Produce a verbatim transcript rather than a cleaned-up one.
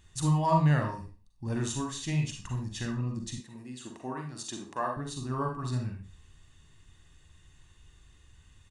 As went along merrily, letters were exchanged between the chairmen of the two committees reporting as to the progress of their representative.